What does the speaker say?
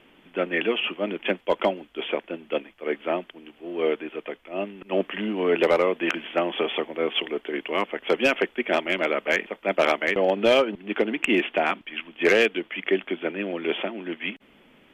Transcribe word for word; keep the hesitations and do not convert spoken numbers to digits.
données-là, souvent, ne tiennent pas compte de certaines données. Par exemple, au niveau euh, des Autochtones, non plus euh, la valeur des résidences euh, secondaires sur le territoire. Fait que ça vient affecter quand même à la baisse certains paramètres. On a une économie qui est stable, puis je vous dirais, depuis quelques années, on le sent, on le vit.